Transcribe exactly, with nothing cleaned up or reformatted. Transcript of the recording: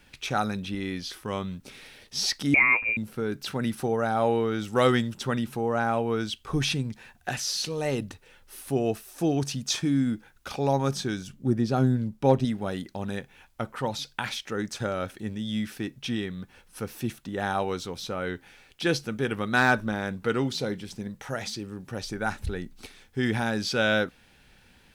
challenges, from skiing for twenty-four hours, rowing twenty-four hours, pushing a sled for forty-two kilometers with his own body weight on it across AstroTurf in the U Fit gym for fifty hours or so. Just a bit of a madman, but also just an impressive, impressive athlete who has uh,